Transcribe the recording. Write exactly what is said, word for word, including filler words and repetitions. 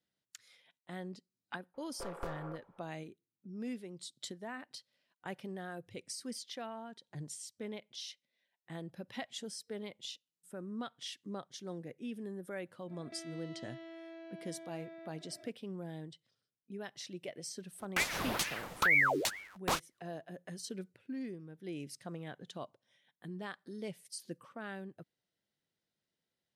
And I've also found that by moving to that, I can now pick Swiss chard and spinach and perpetual spinach for much, much longer, even in the very cold months in the winter, because by, by just picking round, you actually get this sort of funny tree trunk forming with a, a, a sort of plume of leaves coming out the top, and that lifts the crown of